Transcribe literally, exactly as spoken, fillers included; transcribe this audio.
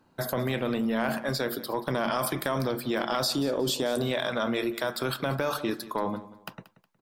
van meer dan een jaar en zij vertrokken naar Afrika om dan via Azië, Oceanië en Amerika terug naar België te komen.